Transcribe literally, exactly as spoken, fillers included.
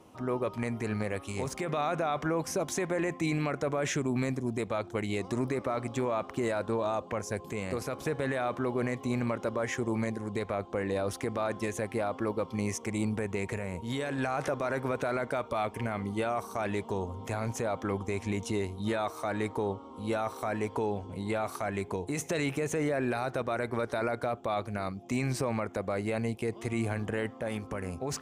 आप लोग अपने दिल में रखिए। उसके बाद आप लोग सबसे पहले तीन मरतबा शुरू में दुरूद पाक पढ़िए। दुरूद पाक जो आपके याद हो आप पढ़ सकते हैं। तो सबसे पहले आप लोगों ने तीन मरतबा शुरू में दुरूद पाक पढ़ लिया। उसके बाद जैसा कि आप लोग अपनी स्क्रीन पे देख रहे हैं, ये अल्लाह तबारक व तआला का पाक नाम या खालिको, ध्यान से आप लोग देख लीजिए, या खालिको या खालिको या खालिको। इस तरीके से ये अल्लाह तबारक व तआला का पाक नाम तीन सौ मरतबा यानी कि तीन सौ टाइम पढ़ें।